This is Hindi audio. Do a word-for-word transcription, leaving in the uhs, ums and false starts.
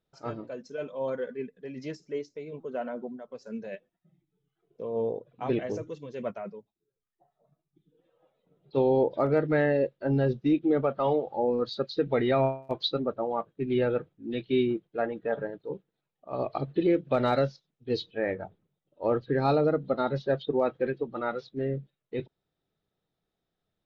कल्चरल और रिलीजियस प्लेस पे ही उनको जाना घूमना पसंद है। तो आप ऐसा कुछ मुझे बता दो। तो अगर मैं नज़दीक में बताऊं और सबसे बढ़िया ऑप्शन बताऊं आपके लिए, अगर घूमने की प्लानिंग कर रहे हैं तो अ, आपके लिए बनारस बेस्ट रहेगा। और फिलहाल अगर बनारस से आप शुरुआत करें तो बनारस में एक